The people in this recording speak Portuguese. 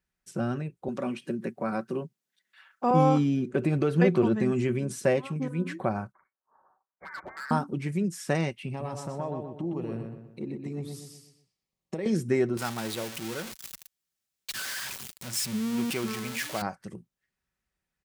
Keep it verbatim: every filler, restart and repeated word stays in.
pensando em comprar um de trinta e quatro. Ó, E eu tenho dois foi monitores, eu tenho um de vinte e sete e um de vinte e Uhum. quatro. Ah, o de vinte e sete, em relação à altura, ele tem uns três dedos a mais de altura, assim, do que o de Hum. vinte e quatro.